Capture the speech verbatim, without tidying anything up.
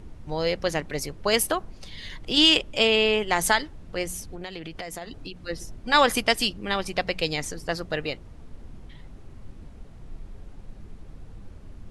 acomode pues al presupuesto. Y eh, la sal, pues una librita de sal y pues una bolsita así, una bolsita pequeña, eso está súper bien.